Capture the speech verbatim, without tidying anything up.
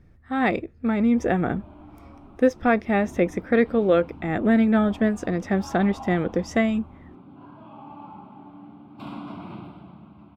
Hi, my name's Emma. This podcast takes a critical look at land acknowledgements and attempts to understand what they're saying,